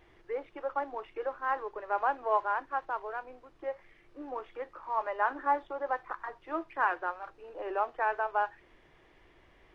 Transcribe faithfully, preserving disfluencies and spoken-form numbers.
بهش که بخوایم مشکل رو حل بکنیم و من واقعا تصورم این بود که این مشکل کاملا حل شده و تعجب کردم وقتی این اعلام کردم و